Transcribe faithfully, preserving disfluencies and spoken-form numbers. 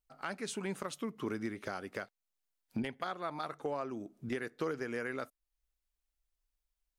anche sulle infrastrutture di ricarica. Ne parla Marco Alù, direttore delle relazioni